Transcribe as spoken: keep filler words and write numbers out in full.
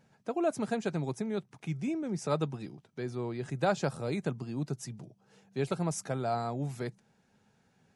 תארו לעצמכם שאתם רוצים להיות פקידים במשרד הבריאות, באיזו יחידה שאחראית על בריאות הציבור, ויש לכם השכלה ובית.